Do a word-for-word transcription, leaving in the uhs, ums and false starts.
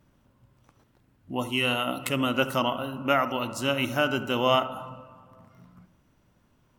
وهي كما ذكر بعض أجزاء هذا الدواء